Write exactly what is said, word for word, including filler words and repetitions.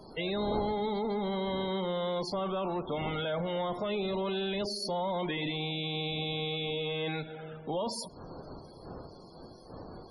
إن صبرتم لهو خير للصابرين.